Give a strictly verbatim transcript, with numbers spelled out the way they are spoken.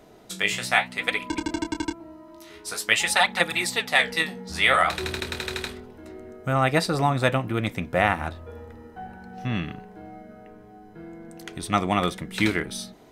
Suspicious activity. Suspicious activities detected, zero. Well, I guess as long as I don't do anything bad. Hmm. Here's another one of those computers.